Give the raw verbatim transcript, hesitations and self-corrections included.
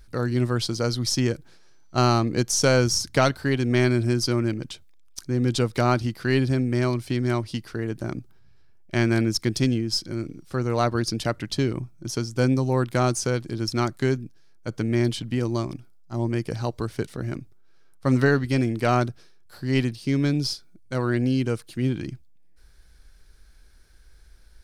our universe is as we see it. Um, it says, God created man in his own image. The image of God, he created him, male and female, he created them. And then it continues and further elaborates in chapter two. It says, then the Lord God said, it is not good that the man should be alone. I will make a helper fit for him. From the very beginning, God created humans that were in need of community.